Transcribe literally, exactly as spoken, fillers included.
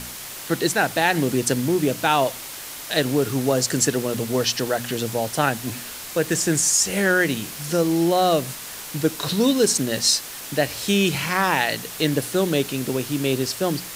it's not a bad movie. It's a movie about Ed Wood, who was considered one of the worst directors of all time. Mm. But the sincerity, the love, the cluelessness that he had in the filmmaking, the way he made his films,